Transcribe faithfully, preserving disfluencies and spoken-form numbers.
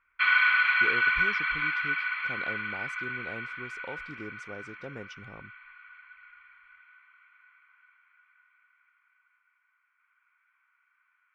Die europäische Politik kann einen maßgebenden Einfluss auf die Lebensweise der Menschen haben.